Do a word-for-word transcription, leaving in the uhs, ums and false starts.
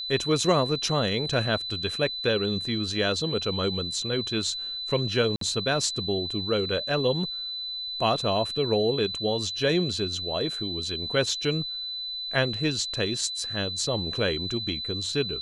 It was rather trying to have to deflect their enthusiasm at a moment's notice from Joan Sebastopol to Rhoda Elam, but after all it was James's wife who was in question, and his tastes had some claim to be considered.